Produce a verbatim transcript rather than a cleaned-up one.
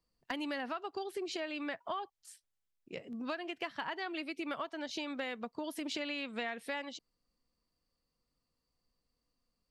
אני מלווה בקורסים שלי מאות, בוא נגיד ככה, עד היום ליוויתי מאות אנשים בקורסים שלי, ואלפי אנשים,